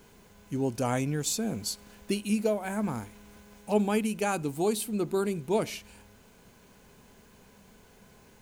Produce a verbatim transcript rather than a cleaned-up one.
You will die in your sins. The ego am I. Almighty God, the voice from the burning bush.